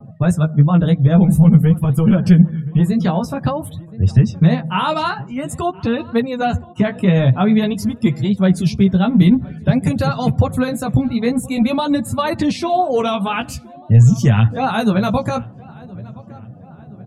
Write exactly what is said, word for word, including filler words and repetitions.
Weißt du was, wir machen direkt Werbung vorne weg, was soll das denn? Wir sind ja ausverkauft. Richtig. Ne? Aber jetzt kommt es, wenn ihr sagt, Kacke, habe ich wieder nichts mitgekriegt, weil ich zu spät dran bin, dann könnt ihr auf podfluencer punkt events gehen. Wir machen eine zweite Show, oder was? Ja, sicher. Ja, also, wenn ihr Bock habt,